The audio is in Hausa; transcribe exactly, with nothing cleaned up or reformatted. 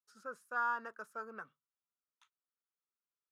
sassa na ƙasar nan.